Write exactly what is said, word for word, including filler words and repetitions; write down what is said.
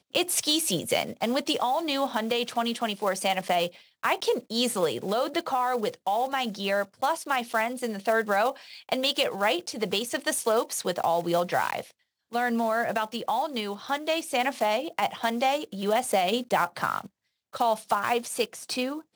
It's ski season, and with the all-new Hyundai twenty twenty-four Santa Fe, I can easily load the car with all my gear plus my friends in the third row and make it right to the base of the slopes with all-wheel drive. Learn more about the all-new Hyundai Santa Fe at Hyundai U S A dot com. Call five six two,